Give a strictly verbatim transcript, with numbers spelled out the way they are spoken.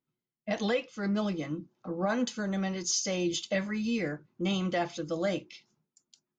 At Lake Vermilion, a run tournament is staged every year named after the lake.